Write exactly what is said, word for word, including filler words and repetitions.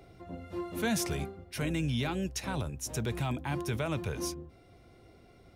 Firstly, training young talents to become app developers.